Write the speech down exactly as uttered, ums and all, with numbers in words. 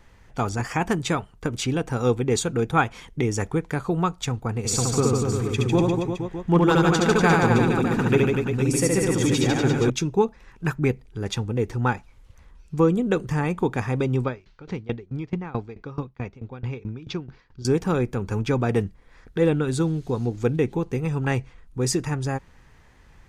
tỏ ra khá thận trọng, thậm chí là thờ ơ với đề xuất đối thoại để giải quyết các khúc mắc trong quan hệ song phương với Trung Quốc. Một loạt quan chức cấp cao của Mỹ vẫn khẳng định Mỹ sẽ tiếp tục duy trì áp lực với Trung Quốc, đặc biệt là trong vấn đề thương mại. Với những động thái của cả hai bên như vậy, có thể nhận định như thế nào về cơ hội cải thiện quan hệ Mỹ-Trung dưới thời Tổng thống Joe Biden? Đây là nội dung của mục vấn đề quốc tế ngày hôm nay với sự tham gia